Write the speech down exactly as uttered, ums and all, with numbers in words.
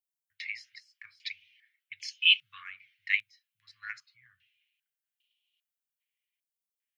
Tastes disgusting. Its eat-by date was last year.